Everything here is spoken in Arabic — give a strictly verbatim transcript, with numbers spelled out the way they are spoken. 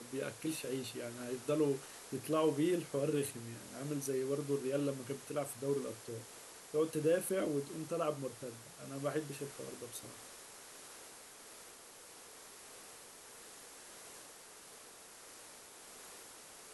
بياكلش عيش يعني، هيفضلوا يطلعوا بيه. الحوار رخم يعني، عامل زي برضه الريال لما كانت بتلعب في دوري الابطال، تقعد تدافع وتقوم تلعب مرتده. انا ما بحبش الحوار ده بصراحه.